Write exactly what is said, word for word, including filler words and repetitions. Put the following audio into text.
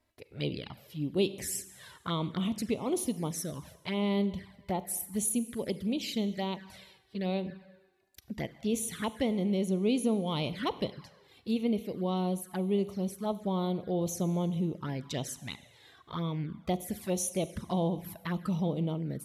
maybe a few weeks. Um, I had to be honest with myself, and that's the simple admission that, you know, that this happened and there's a reason why it happened, even if it was a really close loved one or someone who I just met. Um, that's the first step of Alcohol Anonymous.